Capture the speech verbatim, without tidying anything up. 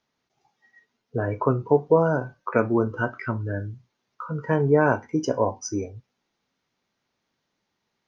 หลายคนพบว่ากระบวนทัดคำนั้นค่อนข้างยากที่จะออกเสียง